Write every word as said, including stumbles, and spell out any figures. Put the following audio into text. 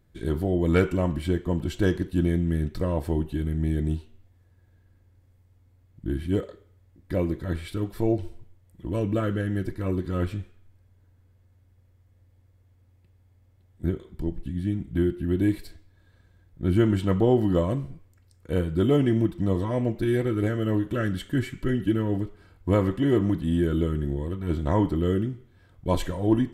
En voor we ledlampjes hebben, komt een stekkertje in met een trafootje en meer niet. Dus ja, kelderkastje is ook vol. Wel blij mee met de kelderkastje. Ja, proppertje gezien, deurtje weer dicht. Dan zullen we eens naar boven gaan. Uh, de leuning moet ik nog aanmonteren. Daar hebben we nog een klein discussiepuntje over. Welke kleur moet die uh, leuning worden? Dat is een houten leuning. Was geolied.